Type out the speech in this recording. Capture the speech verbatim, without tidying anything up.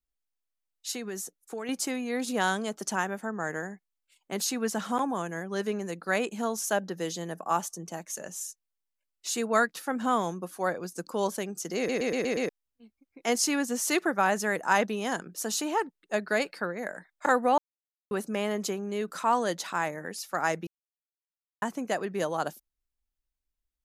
She was forty-two years young at the time of her murder, and she was a homeowner living in the Great Hills subdivision of Austin, Texas. She worked from home before it was the cool thing to do. And she was a supervisor at I B M, so she had a great career. Her role with managing new college hires for I B M, I think that would be a lot of fun.